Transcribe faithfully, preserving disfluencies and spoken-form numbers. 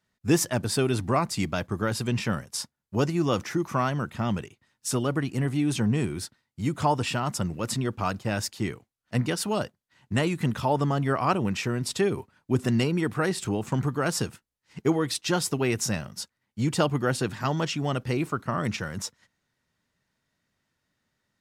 This episode is brought to you by Progressive Insurance. Whether you love true crime or comedy, celebrity interviews or news, you call the shots on what's in your podcast queue. And guess what? Now you can call them on your auto insurance too with the Name Your Price tool from Progressive. It works just the way it sounds. You tell Progressive how much you want to pay for car insurance.